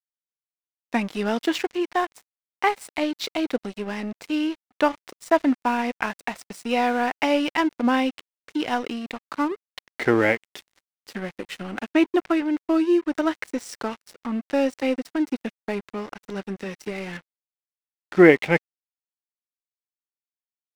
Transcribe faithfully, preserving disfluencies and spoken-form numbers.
Thank you. I'll just repeat that. S H A W N T dot seven five at S for Sierra, A, M for Mike, P L E dot com. Correct. Terrific, Sean. I've made an appointment for you with Alexis Scott on Thursday the twenty-fifth of April at eleven thirty a m. Great. Can I